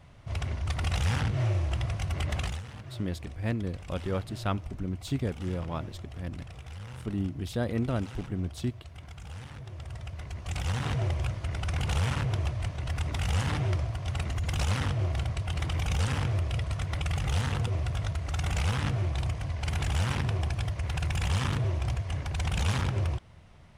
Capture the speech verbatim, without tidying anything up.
som jeg skal behandle, og det er også de samme problematikker, at blyapparatet skal behandle. Fordi hvis jeg ændrer en problematik,